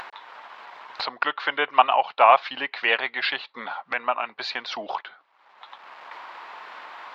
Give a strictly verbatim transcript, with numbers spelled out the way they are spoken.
Zum Glück findet man auch da viele quere Geschichten, wenn man ein bisschen sucht.